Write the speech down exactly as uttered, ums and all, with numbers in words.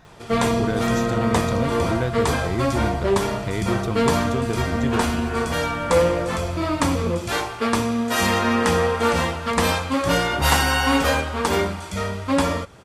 올해 주시장의 일정은 원래대로 내일 진행돼 대일 일정도 기존대로 유지됐습니다.